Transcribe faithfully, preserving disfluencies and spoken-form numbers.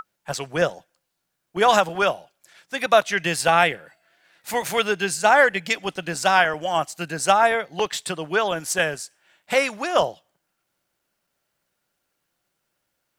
has a will. We all have a will. Think about your desire. For, for the desire to get what the desire wants, the desire looks to the will and says, hey, will,